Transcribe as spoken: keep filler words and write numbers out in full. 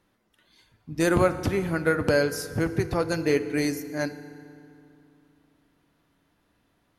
There were three hundred bells, fifty thousand date trees, and